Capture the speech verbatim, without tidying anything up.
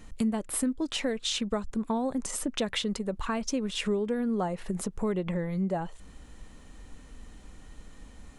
In that simple church, she brought them all into subjection to the piety which ruled her in life and supported her in death.